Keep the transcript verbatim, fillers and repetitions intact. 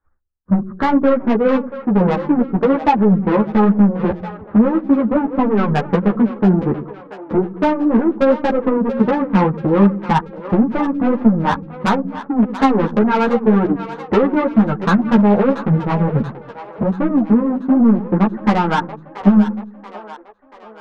北海道車両基地で安い自動車分乗車を引いて使用する全車両が所属している。実際に運行されている自動車を使用した親善体験が毎月いっかい行われており、同業者の参加も多く見られる。にせんじゅういちねんしがつからは、今、